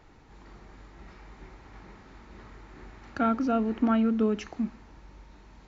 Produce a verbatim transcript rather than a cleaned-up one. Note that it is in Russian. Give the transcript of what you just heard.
как зовут мою дочку